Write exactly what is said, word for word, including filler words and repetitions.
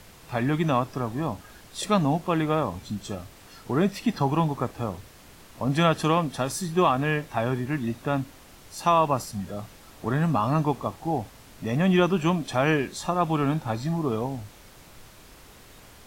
달력이 나왔더라고요. 시간 너무 빨리 가요, 진짜. 올해는 특히 더 그런 것 같아요. 언제나처럼 잘 쓰지도 않을 다이어리를 일단 사와봤습니다. 올해는 망한 것 같고 내년이라도 좀 잘 살아보려는 다짐으로요.